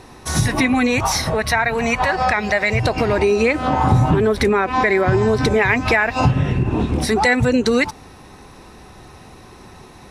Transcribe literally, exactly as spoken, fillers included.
Să fim uniți, o țară unită, că am devenit o colonie în ultima perioadă, în ultimii ani chiar suntem vânduți.